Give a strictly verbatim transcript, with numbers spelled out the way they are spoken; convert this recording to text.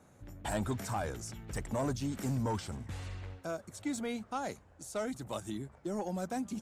Hankook Tires, technology in motion. Uh, excuse me. Hi. Sorry to bother you. Here are all my bank details.